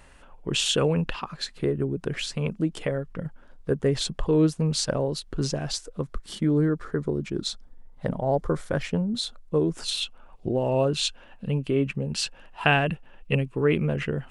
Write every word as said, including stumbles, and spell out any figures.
were so intoxicated with their saintly character that they supposed themselves possessed of peculiar privileges, and all professions, oaths, laws, and engagements had, in a great measure,